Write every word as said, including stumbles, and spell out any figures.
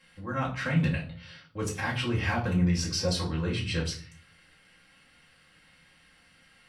We're not trained in it. What's actually happening in these successful relationships